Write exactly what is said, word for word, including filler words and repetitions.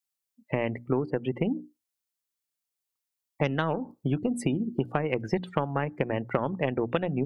and close everything. And now you can see if I exit from my command prompt and open a new